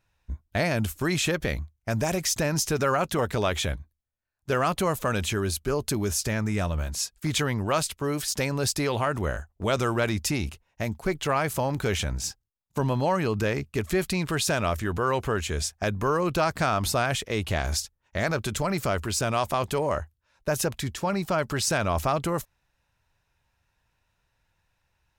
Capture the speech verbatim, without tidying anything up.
And free shipping, and that extends to their outdoor collection. Their outdoor furniture is built to withstand the elements, featuring rust-proof stainless steel hardware, weather-ready teak, and quick-dry foam cushions. For Memorial Day, get fifteen percent off your Burrow purchase at burrow.com slash ACAST and up to twenty-five percent off outdoor. That's up to twenty-five percent off outdoor.